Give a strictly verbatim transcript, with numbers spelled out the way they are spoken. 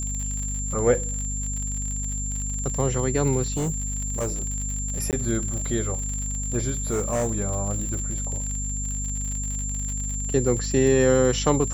Euh, ouais, Attends, je regarde moi aussi. vas-y. Essaye de booker, genre. Il y a juste euh, un où il y a un lit de plus, quoi. Ok, donc c'est euh, chambre